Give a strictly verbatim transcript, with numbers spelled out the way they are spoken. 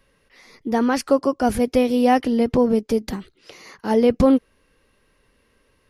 Damaskoko kafetegiak lepo beteta, Alepon